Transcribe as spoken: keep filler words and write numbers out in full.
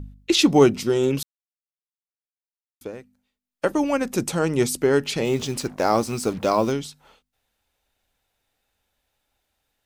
It's your boy Dreams. Ever wanted to turn your spare change into thousands of dollars?